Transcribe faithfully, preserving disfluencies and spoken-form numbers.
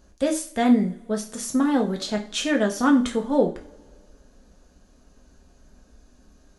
This, then, was the smile which had cheered us on to hope.